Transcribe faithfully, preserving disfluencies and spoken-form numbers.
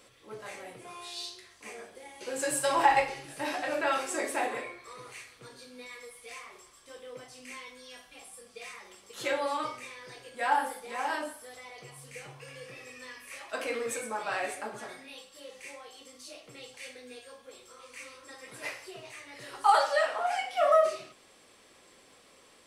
What that means. Oh, shh. This is so high. I don't know, I'm so excited. Kill. Yes, yes. Okay, Lisa's my bias. I'm sorry. Oh shit, oh my god.